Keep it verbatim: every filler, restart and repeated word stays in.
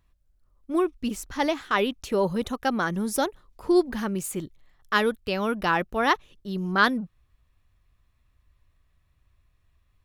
মোৰ পিছফালে শাৰীত থিয় হৈ থকা মানুহজন খুব ঘামিছিল আৰু তেওঁৰ গাৰ পৰা ইমান